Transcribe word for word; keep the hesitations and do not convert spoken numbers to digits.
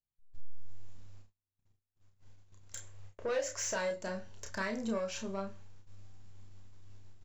поиск сайта ткань дешево